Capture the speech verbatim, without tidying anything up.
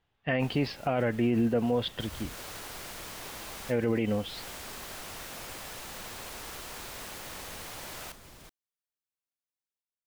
Yankees are a deal the most tricky. Everybody knows.